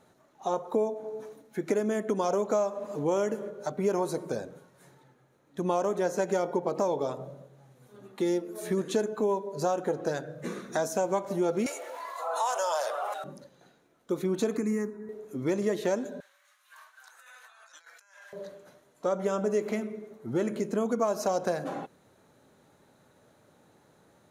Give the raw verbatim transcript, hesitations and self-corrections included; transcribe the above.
आपको फिक्रे में टुमारो का वर्ड अपीयर हो सकता है। टुमारो जैसा कि आपको पता होगा कि फ्यूचर को ज़ाहिर करता है, ऐसा वक्त जो अभी आ रहा है। तो फ्यूचर के लिए विल या शैल। तो अब यहाँ पे देखें विल कितनों के बाद साथ है,